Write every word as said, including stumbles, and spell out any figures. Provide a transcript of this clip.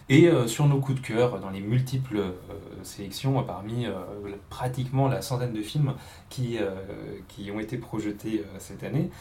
Et euh, sur nos coups de cœur, dans les multiples euh, sélections, parmi euh, pratiquement la centaine de films qui, euh, qui ont été projetés euh, cette année,